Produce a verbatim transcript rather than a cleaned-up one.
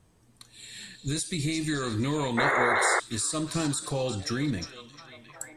This behavior of neural networks is sometimes called dreaming.